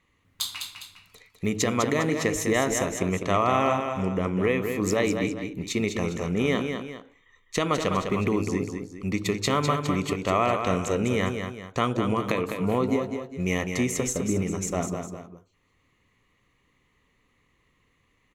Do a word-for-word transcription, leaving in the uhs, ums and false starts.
Ni chama gani cha siasa kimetawala muda mrefu zaidi nchini Tanzania? Chama cha Mapinduzi ndicho chama kilichotawala Tanzania tangu mwaka elfu moja mia tisa sabini na saba.